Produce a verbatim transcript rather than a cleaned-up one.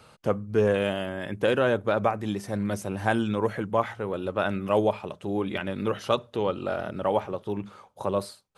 طب آه، انت ايه رأيك بقى بعد اللسان مثلا؟ هل نروح البحر ولا بقى نروح على طول؟ يعني نروح شط ولا نروح على طول وخلاص؟